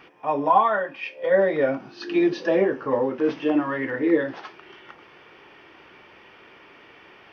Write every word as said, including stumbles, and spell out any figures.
a large area skewed stator core with this generator here.